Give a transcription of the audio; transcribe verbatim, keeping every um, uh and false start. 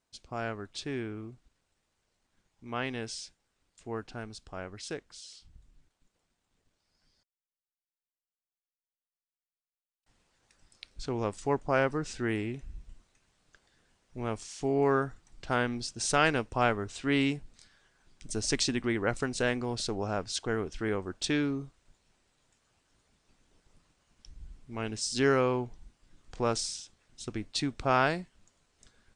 pi over two minus four times pi over six. So we'll have four pi over three. We'll have four times the sine of pi over three. It's a sixty degree reference angle, so we'll have square root three over two minus zero plus, this will be two pi.